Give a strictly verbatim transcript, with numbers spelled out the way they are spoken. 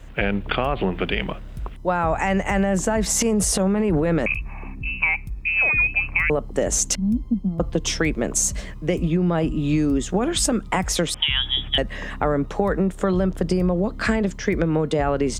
and cause lymphedema. Wow, and, and as I've seen so many women up this, about the treatments that you might use, what are some exercises that are important for lymphedema? What kind of treatment modalities